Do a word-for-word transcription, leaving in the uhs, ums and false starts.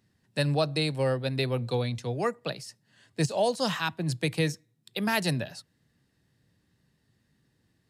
than what they were when they were going to a workplace. This also happens because, imagine this.